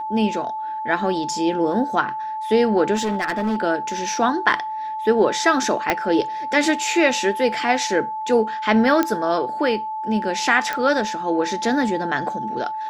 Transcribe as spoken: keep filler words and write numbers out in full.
那种，然后以及轮滑，所以我就是拿的那个就是双板，所以我上手还可以。但是确实最开始就还没有怎么会那个刹车的时候，我是真的觉得蛮恐怖的。